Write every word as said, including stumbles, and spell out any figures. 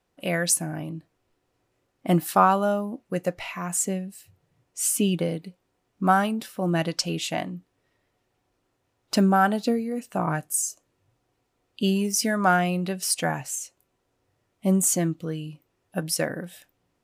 air sign and follow with a passive, seated, mindful meditation to monitor your thoughts, ease your mind of stress, and simply observe.